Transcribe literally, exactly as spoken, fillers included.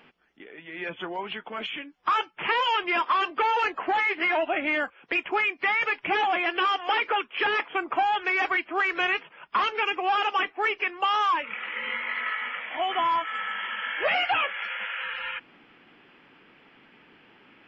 Yes, sir. What was your question? I'm telling you, I'm going crazy over here. Between David Kelly and now Michael Jackson calling me every three minutes, I'm going to go out of my freaking mind. Hold on. Leave it!